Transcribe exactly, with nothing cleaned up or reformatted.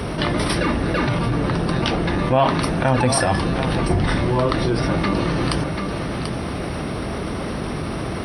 Well, I don't think so. Well, just